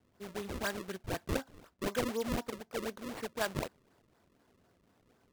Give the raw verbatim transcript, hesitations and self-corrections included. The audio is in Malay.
Ubin Sari berkata, bagan rumah terbuka negeri setiap